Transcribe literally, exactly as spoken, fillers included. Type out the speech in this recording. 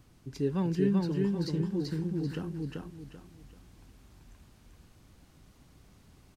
解放军总后勤部部长。